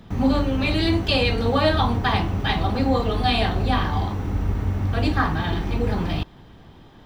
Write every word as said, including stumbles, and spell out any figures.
มึงไม่ได้เล่นเกมนะเว้ยลองแต่งแต่งแล้วไม่เวิร์กแล้วไงอ่ะแล้วอย่าอ่ะแล้วที่ผ่านมาให้กูทำไง